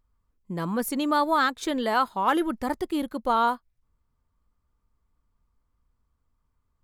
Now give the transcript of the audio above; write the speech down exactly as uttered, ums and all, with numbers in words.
நம்ம சினிமாவும் ஆக்ஷன்ல ஹாலிவுட் தரத்துக்கு இருக்குப்பா.